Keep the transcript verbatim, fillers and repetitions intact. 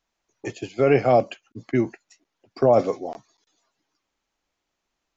It is very hard to compute the private one.